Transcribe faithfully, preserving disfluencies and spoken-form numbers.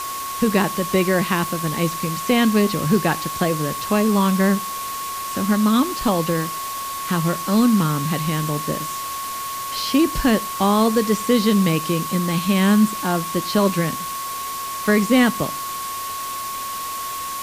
who got the bigger half of an ice cream sandwich or who got to play with a toy longer. So her mom told her how her own mom had handled this. She put all the decision-making in the hands of the children. For example,